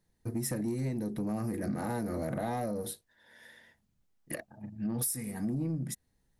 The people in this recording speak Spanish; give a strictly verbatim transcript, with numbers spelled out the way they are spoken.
Los vi saliendo, tomados de la mano, agarrados. Ya, no sé, a mí.